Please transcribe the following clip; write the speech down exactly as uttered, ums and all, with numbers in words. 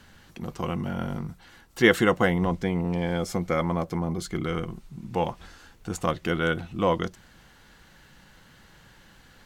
kunna ta det med tre fyra poäng, någonting sånt där, men att de ändå skulle vara det starkare laget.